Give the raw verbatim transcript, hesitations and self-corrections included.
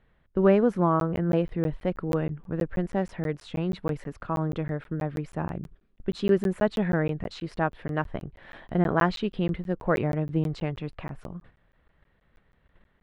The way was long and lay through a thick wood, where the princess heard strange voices calling to her from every side. But she was in such a hurry that she stopped for nothing, and at last she came to the courtyard of the enchanter's castle.